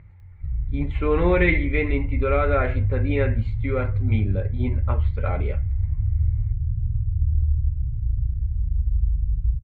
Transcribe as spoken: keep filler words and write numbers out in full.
In suo onore gli venne intitolata la cittadina di Stuart Mill, in Australia.